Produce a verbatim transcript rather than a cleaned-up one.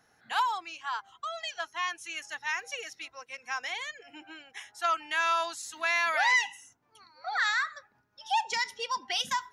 No, mija. Only the fanciest of fanciest people can come in. So no swearing. What? Mom, you can't judge people based off